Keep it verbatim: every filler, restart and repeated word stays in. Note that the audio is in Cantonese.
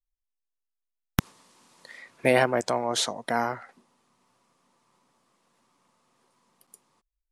你係咪當我傻㗎